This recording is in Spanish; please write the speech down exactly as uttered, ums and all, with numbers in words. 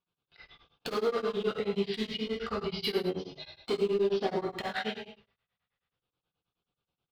Todo ello en difíciles condiciones debido al sabotaje